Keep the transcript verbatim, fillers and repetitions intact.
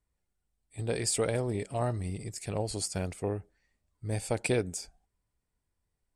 In the Israeli Army it can also stand for "Mefaked".